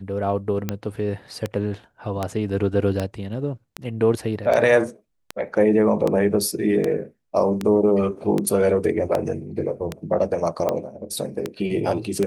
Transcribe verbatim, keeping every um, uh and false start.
Indoor outdoor में तो फिर शटल हवा से इधर उधर हो जाती है ना, तो इंडोर सही रहता अरे है। यार, मैं कई जगहों पे भाई बस ये आउटडोर फ्रूट्स वगैरह देखे भाई जन दिला तो बड़ा दिमाग खराब हो रहा है उस टाइम पे कि हल्की सी